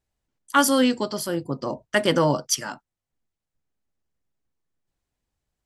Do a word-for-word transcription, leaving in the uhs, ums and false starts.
あ、そういうこと、そういうこと。だけど、違う。